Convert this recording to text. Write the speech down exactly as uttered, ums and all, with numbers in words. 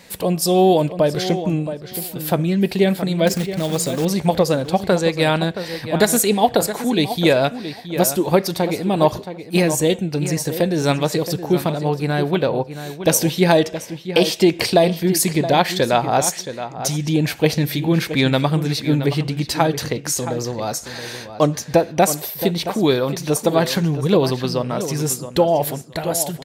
und so und, und bei, so bestimmten und bei bestimmten Familienmitgliedern von ihm weiß ich nicht genau, was da los ist. Ich mochte auch seine Tochter sehr gerne. Und das ist eben auch das Coole hier, was du heutzutage immer noch eher selten dann siehst du Fantasy-Sachen, was ich auch so cool fand am Original Willow, dass du hier halt echte, kleinwüchsige Darsteller hast, die die entsprechenden Figuren spielen und dann machen sie nicht irgendwelche Digitaltricks oder sowas. Und da, das finde ich cool. Und das, da war halt schon in Willow so besonders, dieses Dorf und da hast du